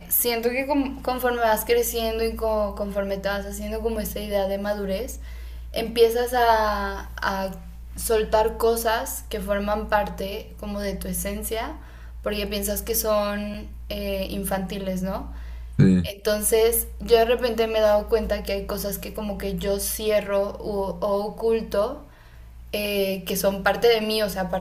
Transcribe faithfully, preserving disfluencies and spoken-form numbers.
siento que conforme vas creciendo y conforme te vas haciendo como esta idea de madurez, empiezas a, a soltar cosas que forman parte como de tu esencia, porque piensas que son eh, infantiles, ¿no? Sí. Entonces yo de repente me he dado cuenta que hay cosas que como que yo cierro o, o oculto, eh, que son parte de mí, o sea,